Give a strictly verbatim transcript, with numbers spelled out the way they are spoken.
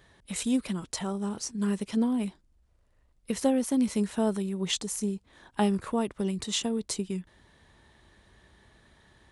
If you cannot tell that, neither can I. If there is anything further you wish to see, I am quite willing to show it to you.